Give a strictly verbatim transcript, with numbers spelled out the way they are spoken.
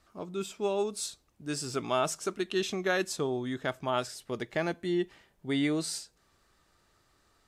of those floats. This is a masks application guide, so you have masks for the canopy, wheels,